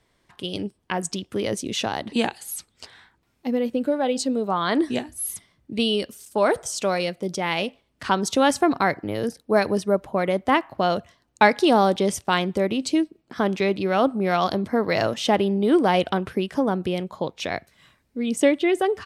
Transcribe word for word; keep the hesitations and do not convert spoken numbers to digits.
as deeply as you should. Yes. But I think we're ready to move on. Yes. The fourth story of the day comes to us from Art News, where it was reported that, quote, archaeologists find thirty-two hundred year old mural in Peru shedding new light on pre-Columbian culture. Researchers uncovered